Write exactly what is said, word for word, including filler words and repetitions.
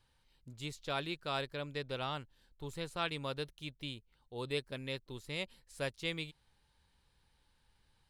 जिस चाल्ली कार्यक्रम दे दुरान तुसें साढ़ी मदद कीती ओह्दे कन्नै तुसें सच्चैं मिगी